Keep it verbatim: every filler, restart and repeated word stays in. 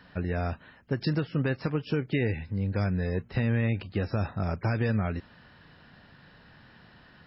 알이야 더 진짜 순배 차부추게 인간의 태외 기계사 답변 알이